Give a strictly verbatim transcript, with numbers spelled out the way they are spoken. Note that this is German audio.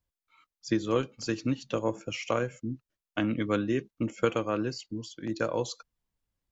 Sie sollten sich nicht darauf versteifen, einen überlebten Föderalismus wieder auszugraben.